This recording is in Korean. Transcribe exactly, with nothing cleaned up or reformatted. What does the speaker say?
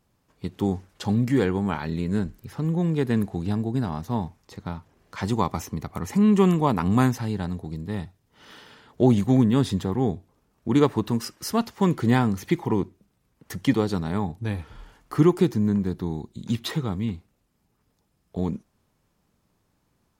또 정규 앨범을 알리는 선공개된 곡이 한 곡이 나와서 제가 가지고 와봤습니다. 바로 생존과 낭만 사이라는 곡인데 오, 이 곡은요 진짜로 우리가 보통 스마트폰 그냥 스피커로 듣기도 하잖아요. 네. 그렇게 듣는데도 입체감이 어,